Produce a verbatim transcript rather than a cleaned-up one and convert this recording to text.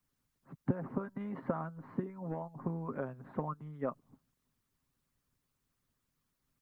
Stefanie Sun, Sing Won Hoo and Sonny Yap.